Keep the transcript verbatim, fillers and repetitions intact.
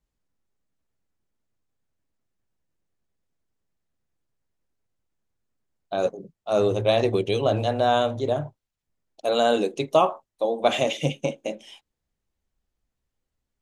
ờ ừ, thật ra thì buổi trước là anh, anh ờ, gì đó, anh uh, lượt TikTok câu vài